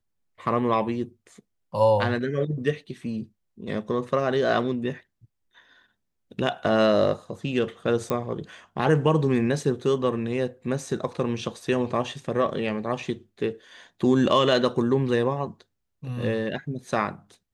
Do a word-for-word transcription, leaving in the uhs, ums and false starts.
حرام العبيط. انا اه. ده بموت ضحك فيه، يعني كنت اتفرج عليه اموت ضحك. لا آه خطير خالد صالح. وعارف برضو من الناس اللي بتقدر ان هي تمثل اكتر من شخصيه وما تعرفش تفرق، يعني ما تعرفش ت- تقول اه لا ده كلهم زي بعض. امم. آه احمد سعد.